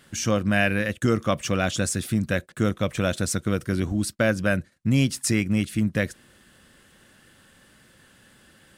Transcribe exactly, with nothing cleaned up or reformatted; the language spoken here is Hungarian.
sor, mert egy körkapcsolás lesz, egy fintech körkapcsolás lesz a következő húsz percben. Négy cég, négy fintech